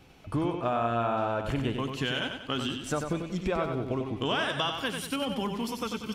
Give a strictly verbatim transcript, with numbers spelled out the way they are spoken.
Go à Grimgate. Ok, vas-y. C'est un spawn hyper aggro pour le coup. Ouais, bah après, justement, pour le pourcentage de